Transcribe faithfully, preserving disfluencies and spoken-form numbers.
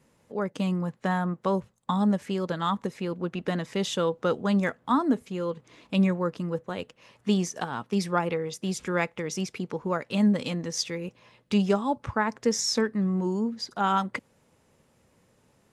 Working with them both on the field and off the field would be beneficial, but when you're on the field and you're working with like these uh these writers, these directors, these people who are in the industry, do y'all practice certain moves? Um,